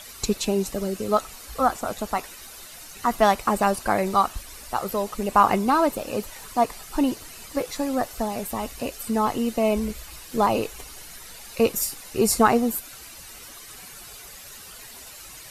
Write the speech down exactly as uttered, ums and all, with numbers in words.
to change the way they look, all that sort of stuff. Like, I feel like as I was growing up, that was all coming about, and nowadays, like, honey, literally lip filler is like, it's not even like, it's it's not even